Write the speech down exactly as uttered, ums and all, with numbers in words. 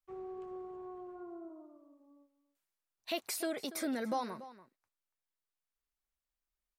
Häxor i tunnelbanan.